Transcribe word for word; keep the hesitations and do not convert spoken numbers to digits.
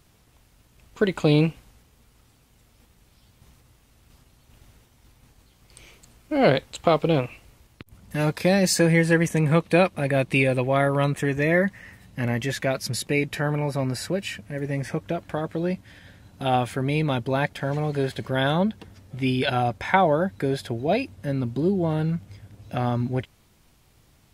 Pretty clean. Alright, let's pop it in. Okay, so here's everything hooked up. I got the, uh, the wire run through there, and I just got some spade terminals on the switch. Everything's hooked up properly. Uh, for me, my black terminal goes to ground, the uh, power goes to white, and the blue one, um, which